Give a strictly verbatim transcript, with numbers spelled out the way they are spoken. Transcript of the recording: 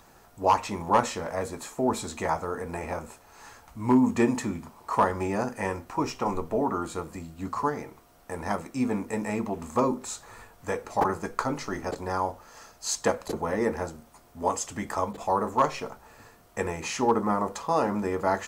watching Russia as its forces gather, and they have moved into Crimea and pushed on the borders of the Ukraine, and have even enabled votes that part of the country has now stepped away and has wants to become part of Russia. In a short amount of time, they have actually